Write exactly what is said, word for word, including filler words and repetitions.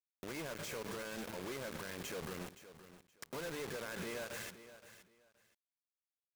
we have children or we have grandchildren, wouldn't it be a good idea